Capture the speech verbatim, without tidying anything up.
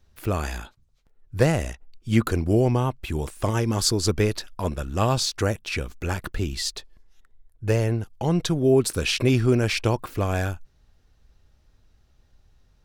Flyer. There, you can warm up your thigh muscles a bit on the last stretch of Black Piste. Then on towards the Schneehühnerstock Flyer